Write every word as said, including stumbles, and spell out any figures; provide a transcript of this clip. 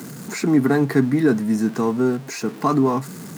Wszy mi w rękę bilet wizytowy, przepadła